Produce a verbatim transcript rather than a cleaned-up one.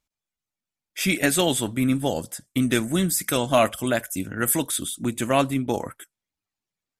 She has also been involved in the whimsical art collective Refluxus with Geraldine Burke.